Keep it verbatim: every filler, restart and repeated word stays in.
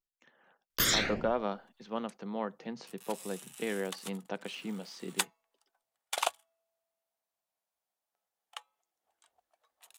Kadogawa is one of the more densely populated areas in Takashima City.